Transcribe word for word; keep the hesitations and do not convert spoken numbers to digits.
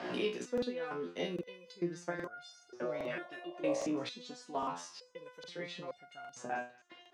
it, especially um in into the Spider-Verse, where you have the opening scene where she's just lost in the frustration with her job set.